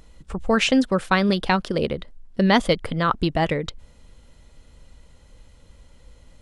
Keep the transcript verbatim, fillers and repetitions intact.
Proportions were finely calculated. The method could not be bettered.